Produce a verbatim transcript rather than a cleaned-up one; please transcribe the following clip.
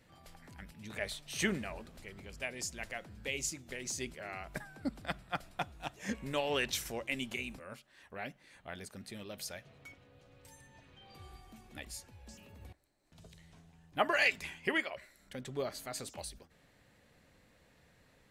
And you guys should know, okay, because that is like a basic, basic uh, knowledge for any gamer, right? All right, let's continue left side. Nice. Number eight. Here we go. Trying to move as fast as possible.